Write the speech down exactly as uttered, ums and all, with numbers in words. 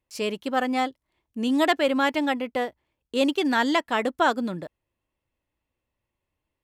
ശരിക്ക് പറഞ്ഞാൽ, നിങ്ങടെ പെരുമാറ്റം കണ്ടിട്ട് എനിക്ക് നല്ല കടുപ്പാകുന്നുണ്ട്.